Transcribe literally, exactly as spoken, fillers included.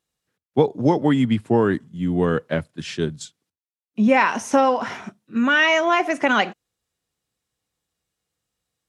What what were you before you were F the Shoulds? Yeah, so my life is kind of like